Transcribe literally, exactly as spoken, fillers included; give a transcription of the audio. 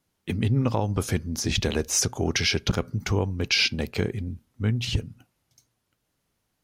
Im Innenraum befindet sich der letzte gotische Treppenturm mit Schnecke in München.